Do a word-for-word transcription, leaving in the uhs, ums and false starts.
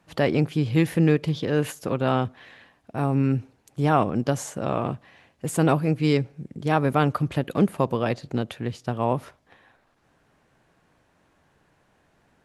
ob da irgendwie Hilfe nötig ist oder ähm, ja, und das äh, ist dann auch irgendwie, ja, wir waren komplett unvorbereitet natürlich darauf.